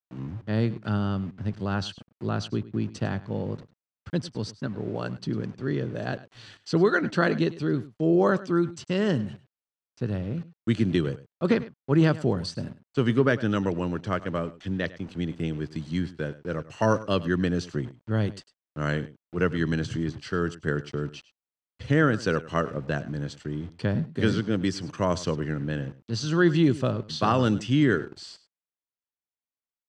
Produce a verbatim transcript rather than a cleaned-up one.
Okay. Um, I think last last week we tackled principles number one, two, and three of that. So we're going to try to get through four through ten today. We can do it. Okay. What do you have for us then? So if we go back to number one, we're talking about connecting, communicating with the youth that, that are part of your ministry. Right. All right. Whatever your ministry is, church, parachurch. Parents that are part of that ministry. Okay. Good. Because there's going to be some crossover here in a minute. This is a review, folks. Volunteers.